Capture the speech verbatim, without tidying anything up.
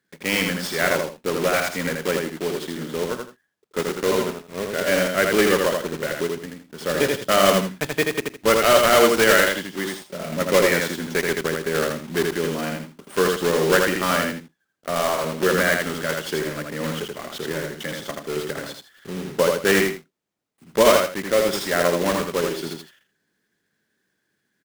game in Seattle, the last game they played before the season was over, because of COVID. Okay. And I believe I brought COVID back with me. Sorry. Um, but I, I was there. I actually, we, uh, my buddy has season tickets right there on midfield line, first row, right behind uh, where Mags and those guys are sitting in like the ownership box. So yeah, I had a chance to talk to those guys. Mm. But they, but because of Seattle, one of the places